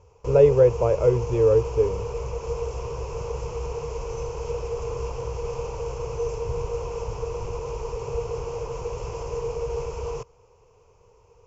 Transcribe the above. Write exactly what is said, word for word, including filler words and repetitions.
Lay red by O zero soon.